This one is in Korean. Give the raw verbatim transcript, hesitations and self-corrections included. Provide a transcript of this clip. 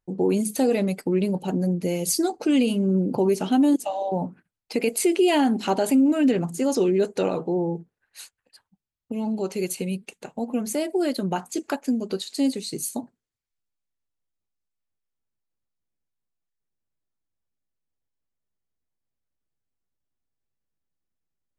뭐 인스타그램에 이렇게 올린 거 봤는데 스노클링 거기서 하면서 되게 특이한 바다 생물들 막 찍어서 올렸더라고. 그런 거 되게 재밌겠다. 어, 그럼 세부에 좀 맛집 같은 것도 추천해 줄 수 있어?